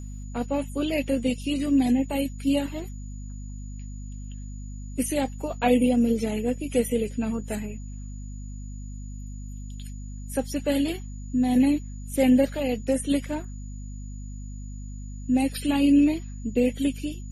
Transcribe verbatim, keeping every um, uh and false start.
अब आप वो लेटर देखिए जो मैंने टाइप किया है। इससे आपको आइडिया मिल जाएगा कि कैसे लिखना होता है। सबसे पहले मैंने सेंडर का एड्रेस लिखा, नेक्स्ट लाइन में डेट लिखी,